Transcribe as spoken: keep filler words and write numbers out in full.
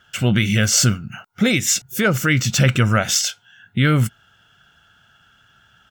will be here soon. Please, feel free to take your rest. You've